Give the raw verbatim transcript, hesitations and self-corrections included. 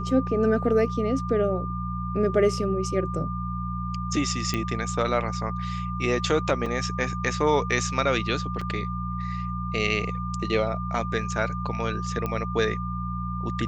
dicho, que no me acuerdo de quién es, pero me pareció muy cierto. Sí, sí, sí, tienes toda la razón. Y de hecho también es, es- eso es maravilloso porque eh, te lleva a pensar cómo el ser humano puede